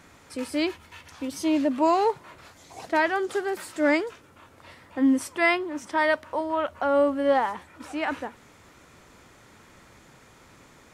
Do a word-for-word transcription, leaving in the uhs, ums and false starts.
So you see, you see the ball tied onto the string, and the string is tied up all over there. You see it up there?